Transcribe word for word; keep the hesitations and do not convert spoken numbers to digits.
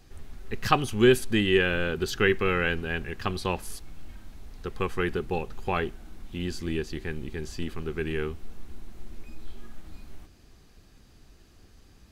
it comes with the uh, the scraper, and and it comes off the perforated board quite easily, as you can you can see from the video.